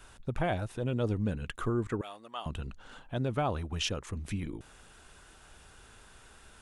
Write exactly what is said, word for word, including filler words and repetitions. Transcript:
The path in another minute curved around the mountain, and the valley was shut from view.